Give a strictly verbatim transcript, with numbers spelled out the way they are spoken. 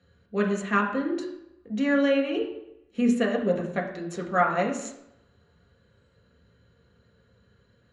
"What has happened, dear lady?" he said with affected surprise.